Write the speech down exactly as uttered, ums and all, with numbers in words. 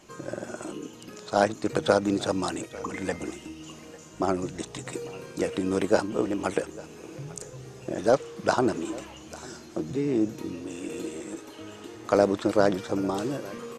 සාහිත්‍ය ප්‍රසාදිනි සම්මානය මට ලැබුණේ මහනුවර දිස්ත්‍රික්කේ. යටින් නෝරික හම්බ වුණේ මට දහනවයේ. ඒ කලාබුත් රාජ්‍ය සම්මාන